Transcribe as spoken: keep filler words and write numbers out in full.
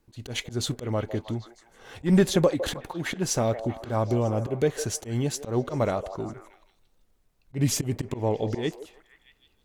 Ty tašky ze supermarketu. Jindy třeba i křepkou šedesátku, která byla na drbech se stejně starou kamarádkou. Když si vytipoval oběť,